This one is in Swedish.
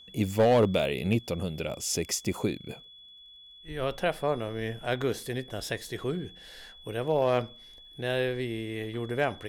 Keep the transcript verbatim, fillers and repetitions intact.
i Varberg nittonhundrasextiosju. Jag träffade honom i augusti nittonhundrasextiosju och det var när vi gjorde värnplikt.